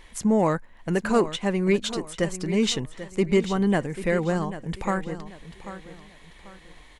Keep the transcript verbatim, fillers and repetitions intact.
It's more, and the coach having reached its destination, they bid one another farewell and parted.